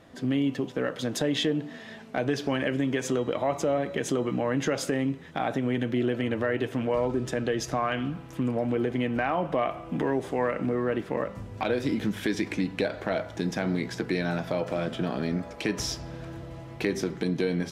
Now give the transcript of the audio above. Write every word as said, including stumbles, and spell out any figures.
to me, talk to their representation. At this point, everything gets a little bit hotter, it gets a little bit more interesting. Uh, I think we're going to be living in a very different world in ten days' time from the one we're living in now, but we're all for it and we're ready for it. I don't think you can physically get prepped in ten weeks to be an N F L player, do you know what I mean? Kids, kids have been doing this